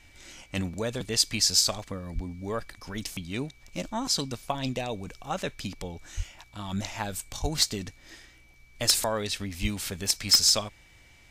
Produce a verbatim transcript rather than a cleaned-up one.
and whether this piece of software would work great for you, and also to find out what other people um, have posted as far as review for this piece of software.